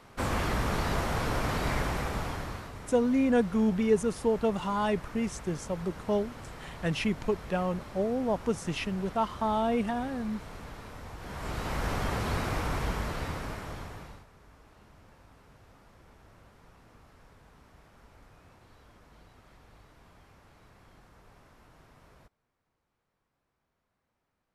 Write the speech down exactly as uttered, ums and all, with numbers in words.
Selena Gooby is a sort of high priestess of the cult, and she put down all opposition with a high hand.